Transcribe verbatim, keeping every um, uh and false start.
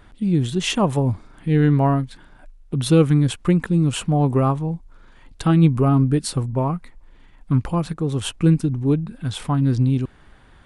"You use the shovel," he remarked, observing a sprinkling of small gravel, tiny brown bits of bark, and particles of splintered wood as fine as needles.